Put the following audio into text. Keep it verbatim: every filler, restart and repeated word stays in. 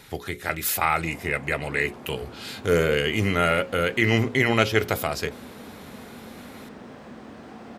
epoche califfali che abbiamo letto eh, in, eh, in, un, in una certa fase.